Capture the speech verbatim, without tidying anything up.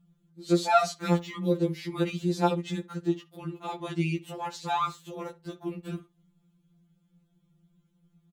زٕ ساس کاہ چہِ مردم شُمٲری حِسابہٕ چھِ خٕطٕچ کُل آبٲدی ژور ساس ژور ہتھ تہٕ کُنتٕرہ